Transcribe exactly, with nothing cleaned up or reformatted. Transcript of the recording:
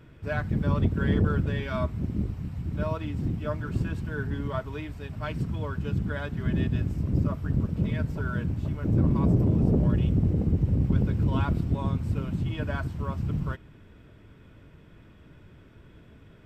Zach and Melody Graber. They, um, Melody's younger sister, who I believe is in high school or just graduated, is suffering from cancer, and she went to the hospital this morning with a collapsed lung, so she had asked for us to pray.